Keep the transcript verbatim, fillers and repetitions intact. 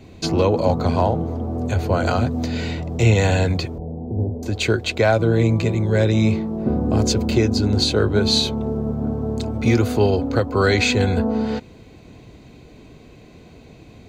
It's low alcohol, F Y I. And the church gathering, getting ready, lots of kids in the service, beautiful preparation.